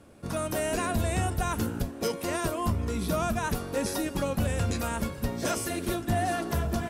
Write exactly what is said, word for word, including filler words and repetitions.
Câmera lenta, eu quero me jogar nesse problema. Já sei que o dedo vai